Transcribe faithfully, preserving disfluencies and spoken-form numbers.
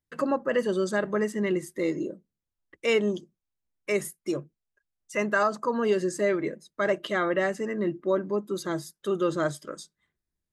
como perezosos árboles en el estadio, el estio, sentados como dioses ebrios, para que abracen en el polvo tus, as- tus dos astros.